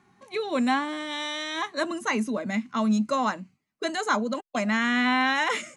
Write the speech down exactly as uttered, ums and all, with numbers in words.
อยู่นะ แล้วมึงใส่สวยไหม เอางี้ก่อน เพื่อนเจ้าสาวกูต้องสวยนะ